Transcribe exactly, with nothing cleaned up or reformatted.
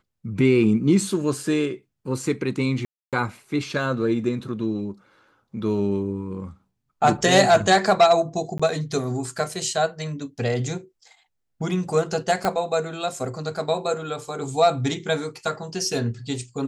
Bem, nisso você você pretende ficar fechado aí dentro do, do, do Até, prédio? até acabar um pouco. o ba- Então, eu vou ficar fechado dentro do prédio, por enquanto, até acabar o barulho lá fora. Quando acabar o barulho lá fora, eu vou abrir para ver o que está acontecendo. Porque, tipo, quando